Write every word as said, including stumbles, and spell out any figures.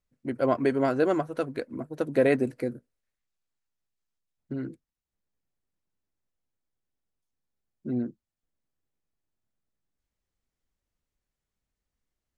بيبقى م- بيبقى مع- دايما محطوطة في ج... محطوطة في جرادل كده. مم. مم.